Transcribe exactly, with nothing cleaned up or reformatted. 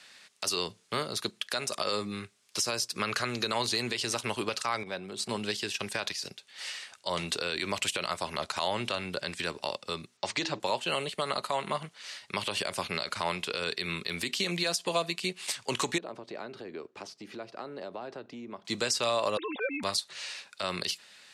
Also, ne, es gibt ganz, ähm, das heißt, man kann genau sehen, welche Sachen noch übertragen werden müssen und welche schon fertig sind. Und äh, ihr macht euch dann einfach einen Account, dann entweder äh, auf GitHub braucht ihr noch nicht mal einen Account machen, ihr macht euch einfach einen Account äh, im im Wiki, im Diaspora-Wiki und kopiert einfach die Einträge, passt die vielleicht an, erweitert die, macht die besser oder was. Ähm, ich